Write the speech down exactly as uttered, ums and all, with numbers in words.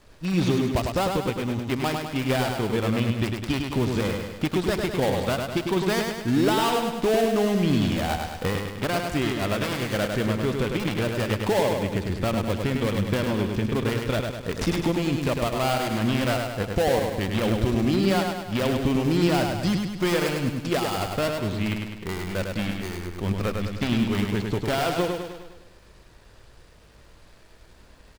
ISO in passato perché non ti è mai spiegato veramente che cos'è. Che cos'è che cosa? Che cos'è l'autonomia? Eh, grazie alla Lega, grazie a Matteo Salvini, grazie agli accordi che si stanno facendo all'interno del centrodestra, eh, si ricomincia a parlare in maniera eh, forte di autonomia, di autonomia differenziata, così eh, la si eh, contraddistingue in questo caso.